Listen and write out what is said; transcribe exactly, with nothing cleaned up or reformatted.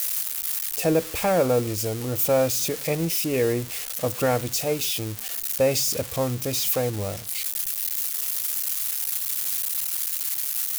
Teleparallelism refers to any theory of gravitation based upon this framework.